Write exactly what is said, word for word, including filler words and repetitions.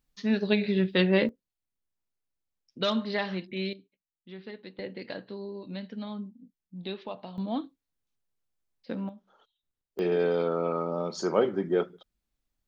C'est le truc que je faisais. Donc j'ai arrêté. Je fais peut-être des gâteaux maintenant deux fois par mois seulement. Et euh, c'est vrai que des gâteaux.